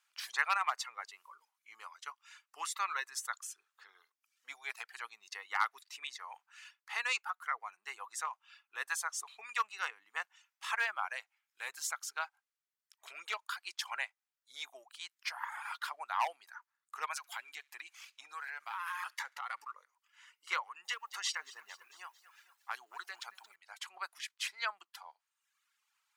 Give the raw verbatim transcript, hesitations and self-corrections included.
주제가나 마찬가지인 걸로 유명하죠. 보스턴 레드삭스, 그 미국의 대표적인 이제 야구팀이죠. 펜웨이 파크라고 하는데 여기서 레드삭스 홈 경기가 열리면 팔 회 말에 레드삭스가 공격하기 전에 이 곡이 쫙 하고 나옵니다. 그러면서 관객들이 이 노래를 막 다 따라 불러요. 이게 언제부터 시작이 됐냐면요. 아주 오래된 전통입니다. 천구백구십칠 년부터